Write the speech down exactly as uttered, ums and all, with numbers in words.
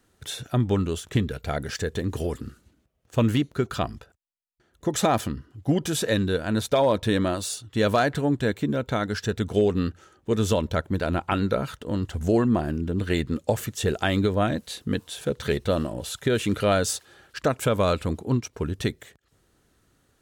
am Bundeskindertagesstätte in Groden. Von Wiebke Kramp. Cuxhaven. Gutes Ende eines Dauerthemas. Die Erweiterung der Kindertagesstätte Groden wurde Sonntag mit einer Andacht und wohlmeinenden Reden offiziell eingeweiht mit Vertretern aus Kirchenkreis, Stadtverwaltung und Politik.